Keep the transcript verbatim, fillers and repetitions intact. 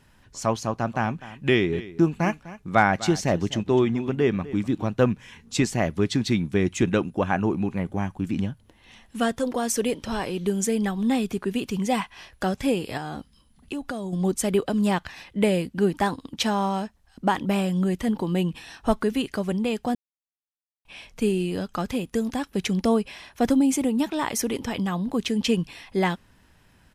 sáu sáu tám tám để tương tác và chia sẻ với chúng tôi những vấn đề mà quý vị quan tâm, chia sẻ với chương trình về chuyển động của Hà Nội một ngày qua quý vị nhé. Và thông qua số điện thoại đường dây nóng này thì quý vị thính giả có thể uh, yêu cầu một giai điệu âm nhạc để gửi tặng cho bạn bè, người thân của mình, hoặc quý vị có vấn đề quan thì có thể tương tác với chúng tôi. Và Thu Minh xin được nhắc lại số điện thoại nóng của chương trình là